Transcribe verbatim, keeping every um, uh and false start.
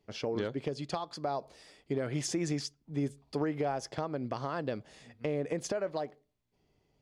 shoulders yeah. because he talks about, you know, he sees these these three guys coming behind him, mm-hmm. and instead of like